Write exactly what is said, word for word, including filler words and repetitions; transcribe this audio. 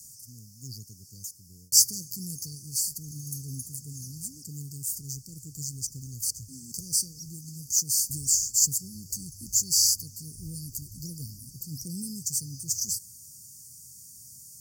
No, dużo tego piasku było. Stawki meta jest tutaj na rolników bananów. Komendant Straży Parku Kazimierz Kalinowski. Trasa biegnie przez wieś Szafranki i przez takie ułamki drogami, okrętnymi, czasami też przez